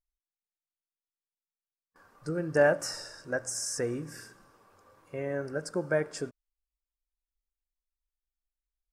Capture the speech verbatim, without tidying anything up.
Doing that, let's save and let's go back to